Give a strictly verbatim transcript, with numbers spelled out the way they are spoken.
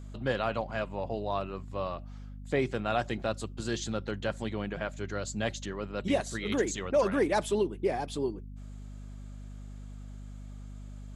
admit I don't have a whole lot of uh, faith in that. I think that's a position that they're definitely going to have to address next year, whether that be yes, free agreed. agency or the no, draft. Agreed. Absolutely. Yeah, absolutely.